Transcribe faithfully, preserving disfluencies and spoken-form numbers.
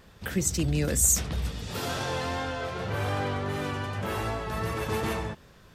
Christy Mewis.